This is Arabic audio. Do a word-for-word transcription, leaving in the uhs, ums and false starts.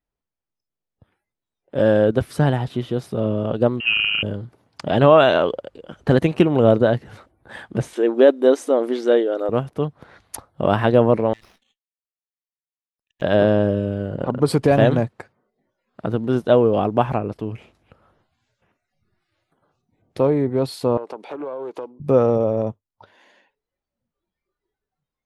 آه، ده في سهل حشيش يا اسطى، جنب آه، يعني هو ثلاثين كيلو من الغردقة كده. بس بجد يا اسطى مفيش زيه، انا روحته، هو حاجة بره. آه، هتبسط يعني فاهم. هناك. هتتبسط قوي وعلى البحر على طول. طيب يس، طب حلو قوي. طب آه،